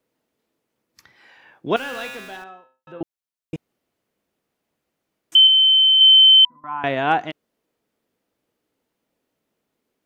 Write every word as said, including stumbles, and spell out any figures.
What I like about the way Zechariah and